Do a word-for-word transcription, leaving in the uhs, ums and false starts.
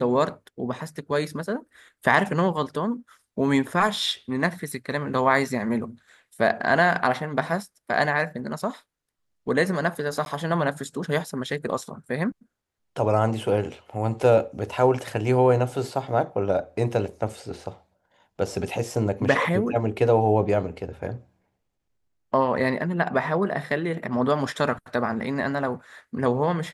دورت وبحثت كويس مثلا، فعارف ان هو غلطان وما ينفعش ننفذ الكلام اللي هو عايز يعمله. فانا علشان بحثت فانا عارف ان انا صح، ولازم انفذ ده صح، عشان لو ما نفذتوش هيحصل مشاكل اصلا، فاهم؟ طب انا عندي سؤال، هو انت بتحاول تخليه هو ينفذ الصح معاك ولا انت اللي تنفذ الصح؟ بس بتحس انك مش قادر بحاول. تعمل كده وهو بيعمل كده، فاهم؟ اه يعني انا لا بحاول اخلي الموضوع مشترك طبعا، لان انا لو لو هو مش